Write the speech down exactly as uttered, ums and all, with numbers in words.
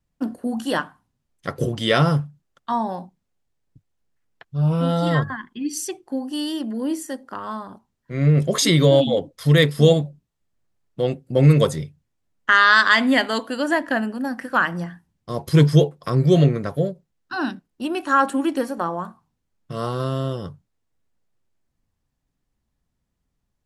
응, 고기야. 아, 고기야? 어, 고기야. 아, 일식 고기 뭐 있을까? 음, 혹시 이거 고기. 불에 어. 구워 먹, 먹는 거지? 아, 아니야. 너 그거 생각하는구나. 그거 아니야. 아, 불에 구워, 안 구워 먹는다고? 응, 이미 다 조리돼서 나와. 아,